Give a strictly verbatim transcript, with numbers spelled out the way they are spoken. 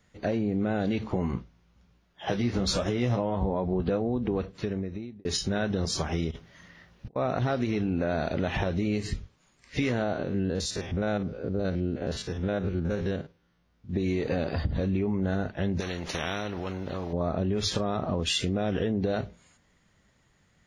أيمانكم. حديث صحيح رواه أبو داود والترمذي بإسناد صحيح. وهذه الأحاديث فيها الاستحباب استحباب البدء باليمنى عند الانتعال واليسرى أو الشمال عند